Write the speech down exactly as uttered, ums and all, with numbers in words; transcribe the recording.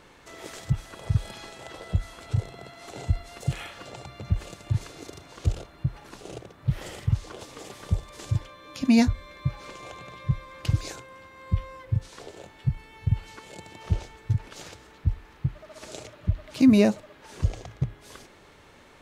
Come here. Come here. Come here.